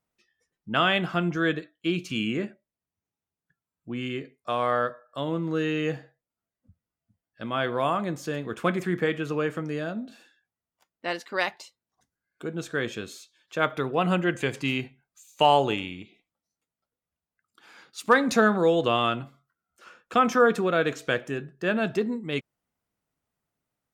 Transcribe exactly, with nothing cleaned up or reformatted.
nine hundred eighty. We are only, am I wrong in saying we're twenty-three pages away from the end? That is correct. Goodness gracious. Chapter one hundred fifty, Folly. Spring term rolled on. Contrary to what I'd expected, Denna didn't make